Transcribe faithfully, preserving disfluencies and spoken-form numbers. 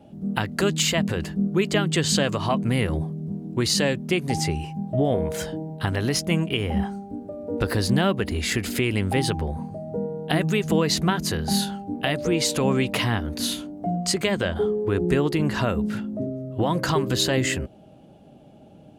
At Good Shepherd, we don't just serve a hot meal. We serve dignity, warmth, and a listening ear. Because nobody should feel invisible. Every voice matters. Every story counts. Together, we're building hope. One conversation